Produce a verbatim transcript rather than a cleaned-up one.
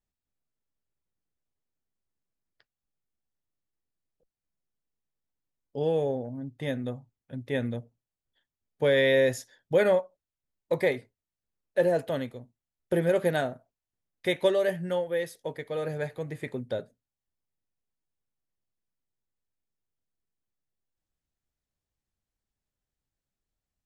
Oh, entiendo, entiendo. Pues, bueno, ok, eres daltónico. Primero que nada, ¿qué colores no ves o qué colores ves con dificultad?